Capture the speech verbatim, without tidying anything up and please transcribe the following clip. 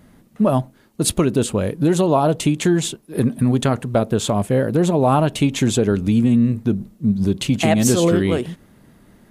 Well, let's put it this way. There's a lot of teachers, and, and we talked about this off air, there's a lot of teachers that are leaving the the teaching Absolutely. industry